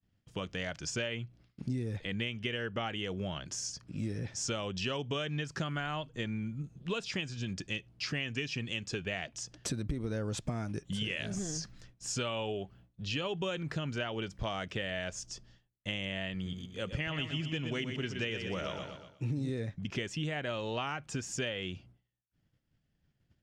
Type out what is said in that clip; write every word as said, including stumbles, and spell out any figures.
the fuck they have to say. Yeah. And then get everybody at once. Yeah. So Joe Budden has come out, and let's transition to, transition into that. To the people that responded. Yes. Mm-hmm. So Joe Budden comes out with his podcast, and he, apparently, apparently he's been, been waiting, waiting for this day, day as well. well. Yeah. Because he had a lot to say